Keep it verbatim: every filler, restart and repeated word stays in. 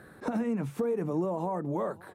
I ain't afraid of a little hard work.